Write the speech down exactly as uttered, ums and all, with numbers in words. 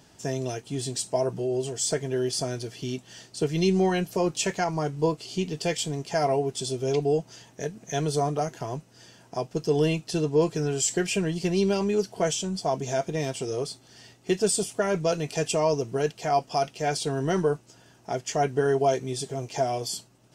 thing like using spotter bulls or secondary signs of heat. So if you need more info, check out my book Heat Detection in Cattle, which is available at amazon dot com. I'll put the link to the book in the description, or you can email me with questions. I'll be happy to answer those. Hit the subscribe button and catch all the Bred Cow podcasts. And remember, I've tried Barry White music on cows.